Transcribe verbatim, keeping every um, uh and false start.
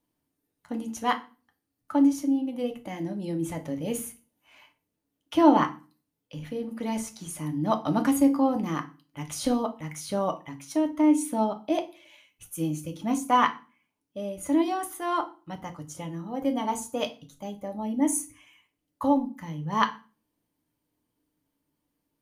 こんにちは。コンディショニングディレクターの三代美里です。今日は エフエム 倉敷さんのおまかせコーナー、楽勝、楽勝、楽勝体操へ出演してきました。えー、その様子をまたこちらの方で流していきたいと思います。今回は